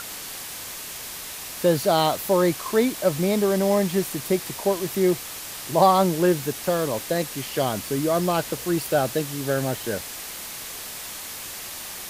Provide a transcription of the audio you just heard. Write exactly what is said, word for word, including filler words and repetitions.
It says, uh, for a crate of mandarin oranges to take to court with you, long live the turtle. Thank you, Sean. So you unlocked the freestyle. Thank you very much, sir.